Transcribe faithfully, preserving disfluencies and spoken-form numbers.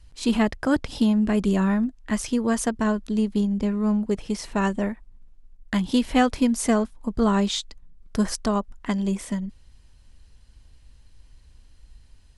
She had caught him by the arm as he was about leaving the room with his father, and he felt himself obliged to stop and listen.